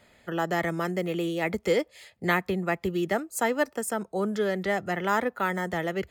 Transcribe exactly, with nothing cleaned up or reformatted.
பொருளாதார மந்த நிலையை அடுத்து நாட்டின் வட்டி வீதம் சைபர் தசம் ஒன்று என்ற வரலாறு காணாத அளவிற்கு